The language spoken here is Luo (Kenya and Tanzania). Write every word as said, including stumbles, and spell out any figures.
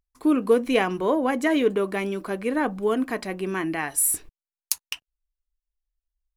Skul godhiambo wajayudo ga nyuka gi rabuon kata gi mandas.